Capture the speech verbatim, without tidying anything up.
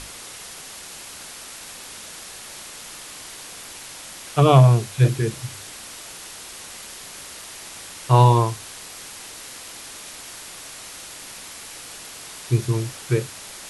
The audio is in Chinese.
哦，对对对，哦，轻松，对。